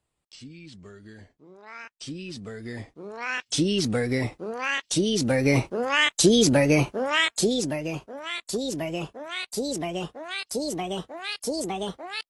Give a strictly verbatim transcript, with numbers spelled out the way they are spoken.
Cheeseburger. Cheeseburger. Cheeseburger. Cheeseburger. Cheeseburger. Cheeseburger. Cheeseburger. Cheeseburger. Cheeseburger. Cheeseburger.